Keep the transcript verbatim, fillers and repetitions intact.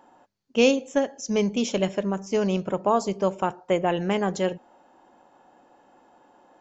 Gates smentisce le affermazioni in proposito fatte dal manager